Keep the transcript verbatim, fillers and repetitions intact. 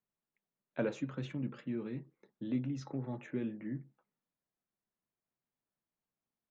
À la suppression du prieuré, l'église conventuelle du